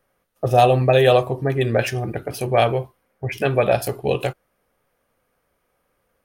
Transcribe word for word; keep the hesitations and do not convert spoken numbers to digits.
Az álombeli alakok megint besuhantak a szobába, most nem vadászok voltak.